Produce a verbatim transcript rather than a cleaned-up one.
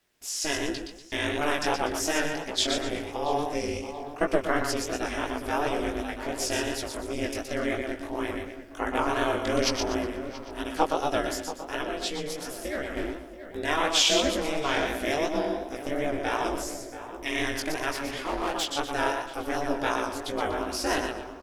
send, and when I tap on send, it shows me all the cryptocurrencies that I have of value and that I could send. So for me, it's Ethereum, Bitcoin, Cardano, Dogecoin, and a couple others. And I'm going to choose Ethereum. Now it shows me my available Ethereum balance, and it's going to ask me how much of that available balance do I want to send.